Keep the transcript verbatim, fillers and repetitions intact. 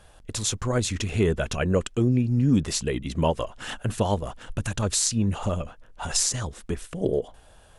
It'll surprise you to hear that I not only knew this lady's mother and father, but that I've seen her herself before.